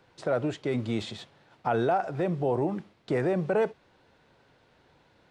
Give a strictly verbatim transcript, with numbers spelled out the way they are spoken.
στρατούς και εγγύησεις. Αλλά δεν μπορούν και δεν πρέπει